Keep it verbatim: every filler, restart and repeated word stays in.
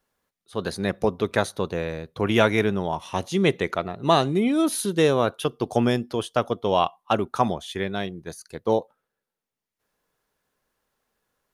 そうですね、ポッドキャストで取り上げるのは初めてかな。まあ、ニュースではちょっとコメントしたことはあるかもしれないんですけど、